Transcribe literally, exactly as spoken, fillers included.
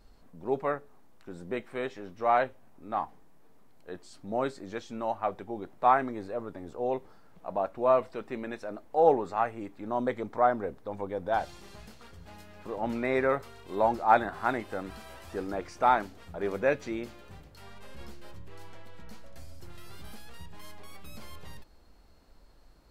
grouper because the big fish is dry. No, it's moist. It's just you know how to cook it. Timing is everything. It's all about twelve, thirteen minutes and always high heat. You're not making prime rib. Don't forget that. From Nader, Long Island, Huntington. Till next time, arrivederci.